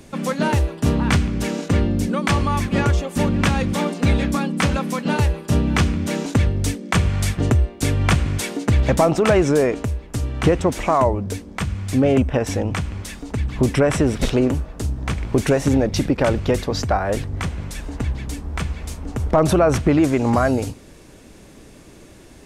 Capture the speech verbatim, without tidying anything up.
For life. No mama here she foot like out nearly Pantula for life. A Pantula is a ghetto proud male person who dresses clean, who dresses in a typical ghetto style. Pantulas believe in money.